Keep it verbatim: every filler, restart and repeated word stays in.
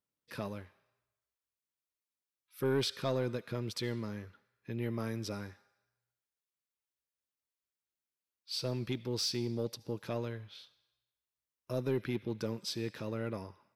color. First color that comes to your mind, in your mind's eye. Some people see multiple colors. Other people don't see a color at all.